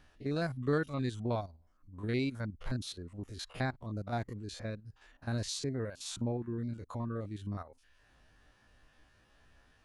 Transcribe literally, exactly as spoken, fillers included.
He left Bert on his wall, grave and pensive, with his cap on the back of his head and a cigarette smoldering in the corner of his mouth.